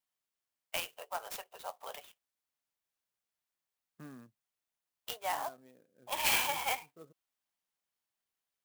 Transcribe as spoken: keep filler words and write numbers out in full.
ahí fue cuando se empezó a pudrir. Mm. Y ya. Ah,